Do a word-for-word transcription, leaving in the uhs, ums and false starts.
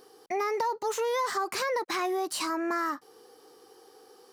难道不是越好看的牌越强吗？